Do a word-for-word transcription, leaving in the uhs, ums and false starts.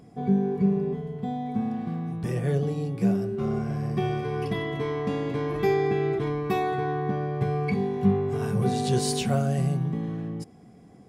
barely got by. I was just trying